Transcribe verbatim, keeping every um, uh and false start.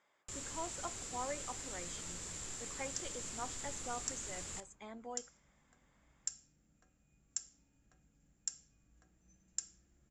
Because of quarry operations, the crater is not as well preserved as Amboy.